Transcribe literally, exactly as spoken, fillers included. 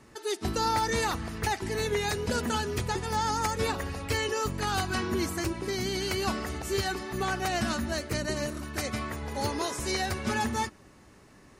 Tu historia, escribiendo tanta gloria que no cabe en mi sentido. Cien maneras de quererte, como siempre te